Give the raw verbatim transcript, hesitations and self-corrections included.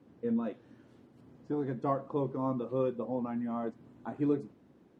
and like, see like a dark cloak on, the hood, the whole nine yards. Uh, he looks